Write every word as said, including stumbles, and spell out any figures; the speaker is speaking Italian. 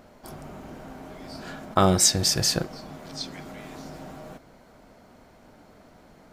Ah, sì, sì, sì.